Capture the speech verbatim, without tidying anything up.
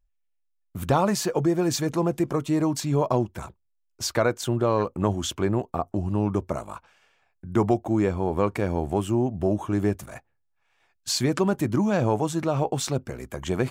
V dáli se objevily světlomety protijedoucího auta. Z karet sundal nohu z plynu a uhnul doprava. Do boku jeho velkého vozu bouchly větve. Světlomety druhého vozidla ho oslepily, takže ve